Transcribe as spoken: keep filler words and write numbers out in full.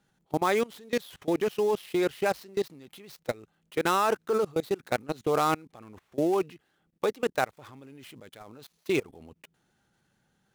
ہمایوں سندِس فوجس اوس شیر شاہ سٕنٛدِس نیٚچوِس تل چنار قلعہ حٲصِل کرنس دوران پنُن فوج پٔتمہِ طرفہٕ حملہٕ نِش بچاونس ژیر گوٚمُت۔